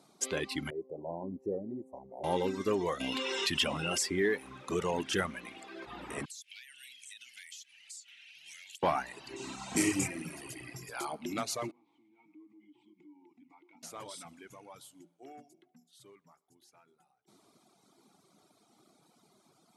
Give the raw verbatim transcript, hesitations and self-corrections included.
that you made the long journey from all over the world to join us here in good old Germany. Inspiring innovations worldwide.